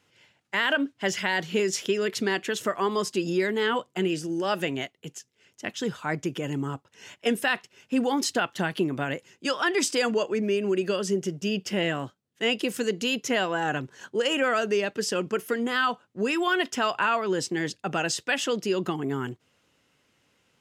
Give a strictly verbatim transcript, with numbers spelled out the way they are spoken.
Adam has had his Helix mattress for almost a year now, and he's loving it. It's it's actually hard to get him up. In fact, he won't stop talking about it. You'll understand what we mean when he goes into detail. Thank you for the detail, Adam, later on the episode. But for now, we want to tell our listeners about a special deal going on.